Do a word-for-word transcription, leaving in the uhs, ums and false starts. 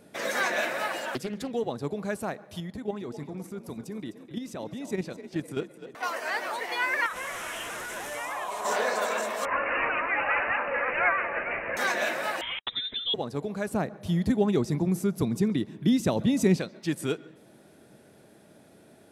北京中国网球公开赛体育推广有限公司总经理李小斌先生致辞。找人从边上。网球公开赛体育推广有限公司总经理李小斌先生致辞。